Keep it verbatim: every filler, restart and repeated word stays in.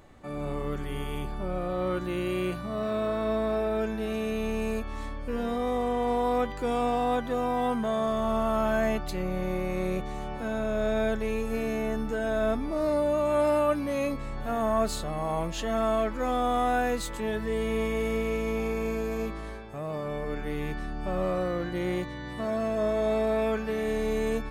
Holy, holy, holy, Lord God Almighty, early in the morning our song shall rise to thee. Holy, holy, holy,